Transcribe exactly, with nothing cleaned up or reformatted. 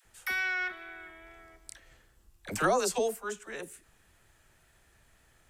And throughout this whole first riff,